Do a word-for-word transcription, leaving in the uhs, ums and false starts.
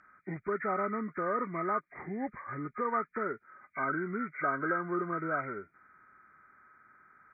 उपचारानंतर मला खूप हलकं वाटतंय आणि मी चांगल्या मूड मध्ये आहे.